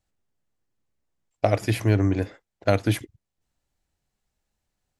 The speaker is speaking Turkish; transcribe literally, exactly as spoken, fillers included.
Tartışmıyorum bile. Tartışmıyorum.